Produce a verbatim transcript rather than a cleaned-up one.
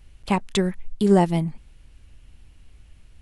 Chapter eleven.